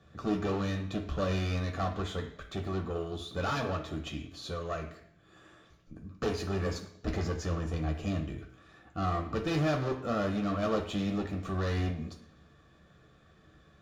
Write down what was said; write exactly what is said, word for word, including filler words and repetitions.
go into play and accomplish like particular goals that I want to achieve. So like basically that's because that's the only thing I can do. Um, but they have uh, you know L F G looking for raid.